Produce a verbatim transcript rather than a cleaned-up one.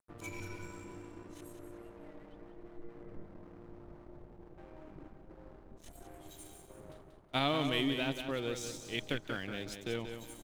Oh, maybe that's where this Aether Current is too.